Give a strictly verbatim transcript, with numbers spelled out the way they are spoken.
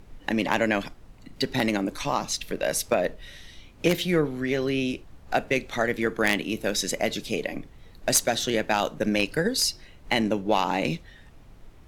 I mean, I don't know, depending on the cost for this, but if you're really, a big part of your brand ethos is educating, especially about the makers and the why,